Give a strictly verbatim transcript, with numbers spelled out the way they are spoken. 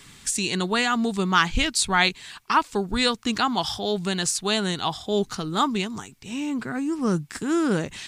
See, and the way I'm moving my hips, right, I for real think I'm a whole Venezuelan, a whole Colombian. I'm like, damn, girl, you look good.